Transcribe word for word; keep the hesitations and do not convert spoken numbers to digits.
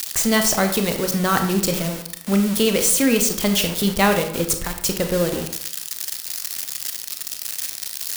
Senef's argument was not new to him. When he gave it serious attention, he doubted its practicability.